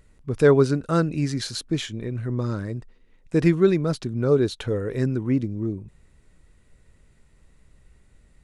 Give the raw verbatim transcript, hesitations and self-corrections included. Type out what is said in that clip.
But there was an uneasy suspicion in her mind that he really must have noticed her in the reading room.